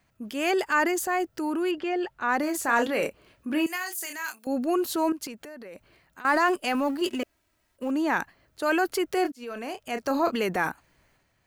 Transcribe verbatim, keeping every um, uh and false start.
ᱜᱮᱞ ᱟᱨᱮ ᱥᱟᱭ ᱛᱩᱨᱩᱭ ᱜᱮᱞ ᱟᱨᱮ ᱥᱟᱞ ᱨᱮ ᱢᱨᱤᱱᱟᱞ ᱥᱮᱱᱟᱜ ᱵᱷᱩᱵᱚᱱ ᱥᱳᱢ ᱪᱤᱛᱟᱹᱨ ᱨᱮ ᱟᱲᱟᱝ ᱮᱢᱚᱜᱤᱡ ᱞᱮᱠᱟᱛᱮ ᱩᱱᱤᱭᱟᱜ ᱪᱚᱞᱚᱛ ᱪᱤᱛᱟᱹᱨ ᱡᱤᱭᱚᱱᱮ ᱮᱛᱚᱦᱚᱵ ᱞᱮᱫᱟ ᱾